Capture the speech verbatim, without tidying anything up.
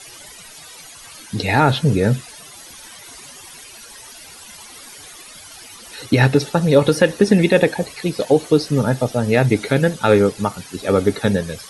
Ja, schon, gell? Ja, das frage mich auch. Das ist halt 'n bisschen wieder der Kalte Krieg, so aufrüsten und einfach sagen: „Ja, wir können, aber wir machen's nicht, aber wir können es.“